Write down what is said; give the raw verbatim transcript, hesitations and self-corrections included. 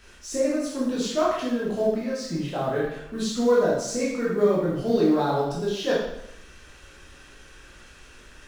Save us from destruction, Encolpius, he shouted. Restore that sacred robe and holy rattle to the ship.